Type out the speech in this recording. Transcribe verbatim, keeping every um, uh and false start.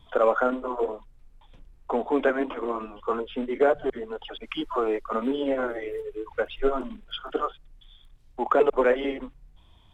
trabajando conjuntamente con, con el sindicato y nuestros equipos de economía, de, de educación, nosotros buscando por ahí